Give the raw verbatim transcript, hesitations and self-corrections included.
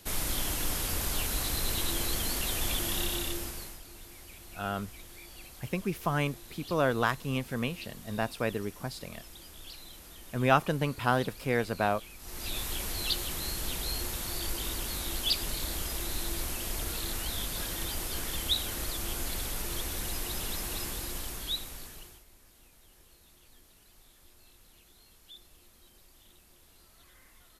Um, I think we find people are lacking information, and that's why they're requesting it. And we often think palliative care is about